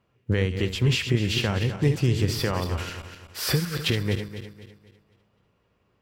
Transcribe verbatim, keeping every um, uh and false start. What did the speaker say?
ve geçmiş bir işaret neticesi alır. Sırf cemlet